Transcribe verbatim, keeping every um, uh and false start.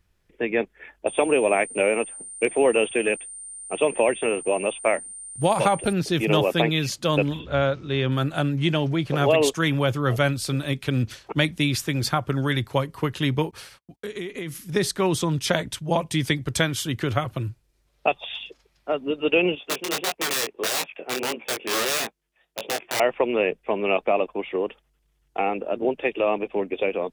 Again, that somebody will act now on it before it is too late. It's unfortunate it's gone this far. What but, happens if you know, nothing is done, uh, Liam? And, and, you know, we can have well, extreme weather events and it can make these things happen really quite quickly. But if this goes unchecked, what do you think potentially could happen? That's uh, the, the dunes. There's, there's not many left, and one particular area. It's not far from the from the Knockalla Coast Road, and it won't take long before it gets out on.